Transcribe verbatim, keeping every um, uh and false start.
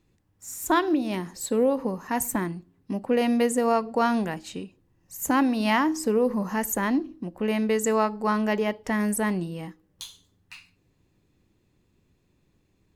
Samia Suluhu Hassan mukulembeze wa ggwanga ki? Samia Suluhu Hassan mukulembeze wa ggwanga lya Tanzania.